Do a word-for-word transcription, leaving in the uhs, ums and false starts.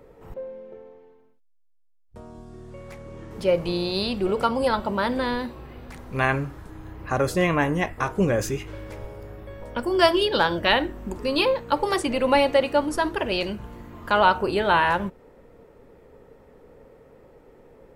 Jadi, dulu kamu hilang kemana? Nan, harusnya yang nanya aku nggak sih? Aku nggak ngilang kan? Buktinya aku masih di rumah yang tadi kamu samperin. Kalau aku hilang,